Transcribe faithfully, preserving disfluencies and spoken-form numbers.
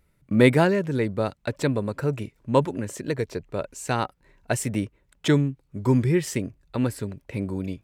ꯃꯦꯘꯥꯂꯌꯥꯗ ꯂꯩꯕ ꯑꯆꯝꯕ ꯃꯈꯜꯒꯤ ꯃꯕꯨꯛꯅ ꯁꯤꯠꯂꯒ ꯆꯠꯄ ꯁꯥ ꯑꯁꯤꯗꯤ ꯆꯨꯝ, ꯒꯨꯝꯚꯤꯔꯁꯤꯡ, ꯑꯃꯁꯨꯡ ꯊꯦꯡꯒꯨꯅꯤ꯫